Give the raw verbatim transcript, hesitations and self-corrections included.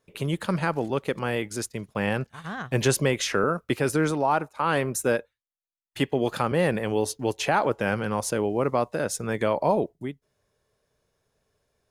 can you come have a look at my existing plan uh-huh. and just make sure? Because there's a lot of times that people will come in and we'll we'll chat with them and I'll say, well, what about this? And they go, oh, we